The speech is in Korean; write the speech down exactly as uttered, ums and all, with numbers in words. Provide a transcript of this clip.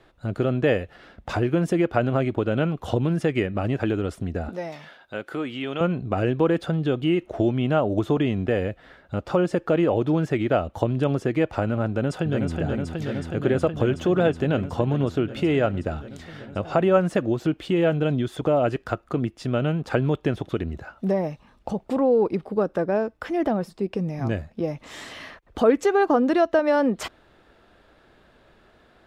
그런데 밝은색에 반응하기보다는 검은색에 많이 달려들었습니다. 네. 그 이유는 말벌의 천적이 곰이나 오소리인데 털 색깔이 어두운 색이라 검정색에 반응한다는 설명입니다. 설명은, 설명은, 설명은, 그래서 벌초를 할 때는 검은 옷을 피해야 합니다. 화려한 색 옷을 피해야 한다는 뉴스가 아직 가끔 있지만은 잘못된 속설입니다. 네, 거꾸로 입고 갔다가 큰일 당할 수도 있겠네요. 네. 예, 벌집을 건드렸다면